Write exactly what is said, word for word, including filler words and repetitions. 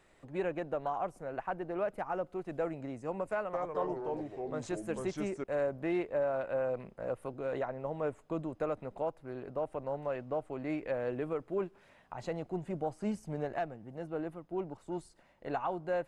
كبيره جدا مع ارسنال لحد دلوقتي على بطوله الدوري الانجليزي. هم فعلا عطلوا مانشستر سيتي ب يعني ان هم يفقدوا ثلاث نقاط بالاضافه ان هم يضافوا لليفربول عشان يكون في بصيص من الامل بالنسبه لليفربول بخصوص العوده